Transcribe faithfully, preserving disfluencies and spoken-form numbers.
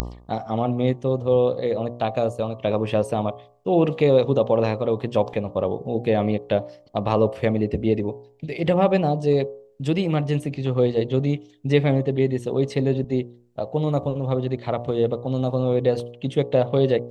আ- আমার মেয়ে তো ধরো এ, অনেক টাকা আছে, অনেক টাকা পয়সা আছে আমার, তো ওরকে হুদা পড়ালেখা করে ওকে জব কেন করাবো, ওকে আমি একটা আ, ভালো ফ্যামিলিতে বিয়ে দিব। কিন্তু এটা ভাবে না যে যদি ইমার্জেন্সি কিছু হয়ে যায়, যদি যে ফ্যামিলিতে বিয়ে দিছে ওই ছেলে যদি আ, কোনো না কোনো ভাবে যদি খারাপ হয়ে যায় বা কোনো না কোনো ভাবে কিছু একটা হয়ে যায়,